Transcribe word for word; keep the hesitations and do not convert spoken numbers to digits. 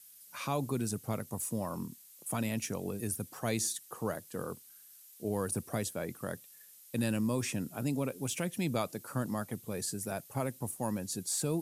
how good does a product perform financial? Is the price correct or or is the price value correct? And then emotion. I think what what strikes me about the current marketplace is that product performance, it's so